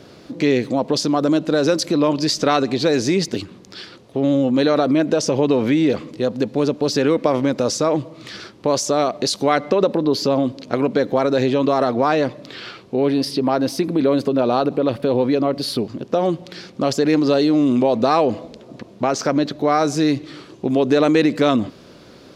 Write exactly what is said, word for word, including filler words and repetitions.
que com aproximadamente trezentos quilômetros de estrada que já existem, com o melhoramento dessa rodovia e depois a posterior pavimentação, possa escoar toda a produção agropecuária da região do Araguaia, hoje estimada em cinco milhões de toneladas pela Ferrovia Norte-Sul. Então, nós teríamos aí um modal, basicamente quase o modelo americano.